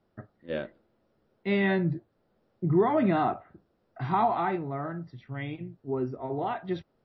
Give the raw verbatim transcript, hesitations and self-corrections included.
Yeah. And growing up, how I learned to train was a lot just